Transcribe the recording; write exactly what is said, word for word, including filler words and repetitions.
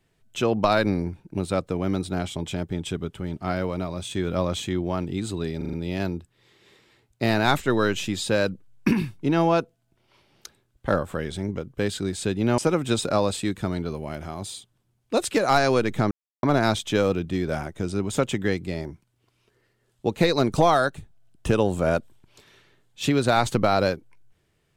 Jill Biden was at the women's national championship between Iowa and L S U, and L S U won easily in the end. And afterwards she said, you know what, paraphrasing, but basically said, you know, instead of just L S U coming to the White House, let's get Iowa to come. I'm going to ask Joe to do that because it was such a great game. Well, Caitlin Clark, tittle vet, she was asked about it